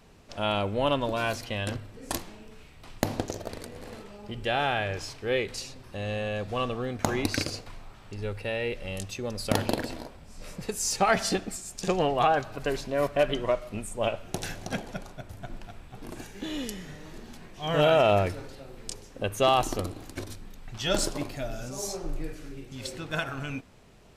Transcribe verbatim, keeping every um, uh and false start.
Uh, one on the last cannon. He dies. Great. Uh, one on the Rune Priest. He's okay. And two on the Sergeant. The Sergeant's still alive, but there's no heavy weapons left. All right. Uh, that's awesome. Just because you've still got a Rune